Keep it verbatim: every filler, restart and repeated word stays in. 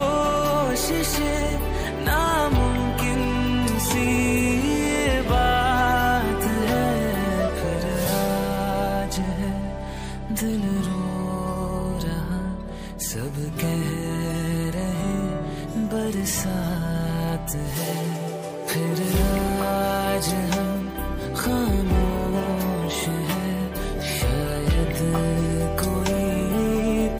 दिल रो रहा, सब कह रहे बरसात है, फिर आज हम खामोश है, शायद कोई